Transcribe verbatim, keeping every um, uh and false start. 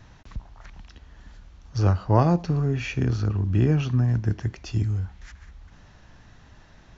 захватывающие зарубежные детективы